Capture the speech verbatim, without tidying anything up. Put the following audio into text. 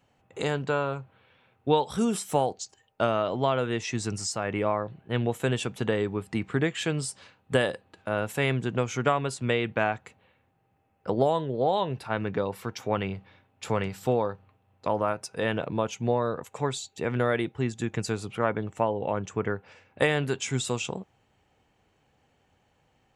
And, uh, well, whose fault uh, a lot of issues in society are. And we'll finish up today with the predictions that uh, famed Nostradamus made back a long, long time ago for twenty twenty-four. All that and much more. Of course, if you haven't already, please do consider subscribing, follow on Twitter and True Social.